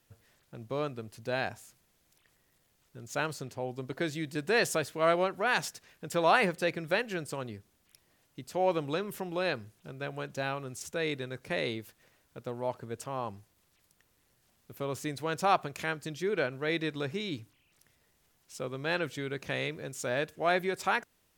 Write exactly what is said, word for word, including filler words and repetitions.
and burned them to death. Then Samson told them, "Because you did this, I swear I won't rest until I have taken vengeance on you." He tore them limb from limb and then went down and stayed in a cave at the rock of Etam. The Philistines went up and camped in Judah and raided Lehi. So the men of Judah came and said, "Why have you attacked